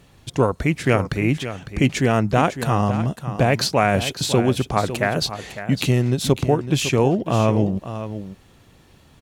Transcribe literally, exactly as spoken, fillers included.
to our Patreon page, patreon.com backslash Soul Wizard Podcast. You can support the show. Uh,